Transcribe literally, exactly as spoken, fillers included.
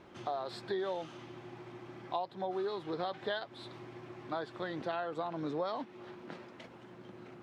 uh, steel Ultima wheels with hubcaps. Nice clean tires on them as well.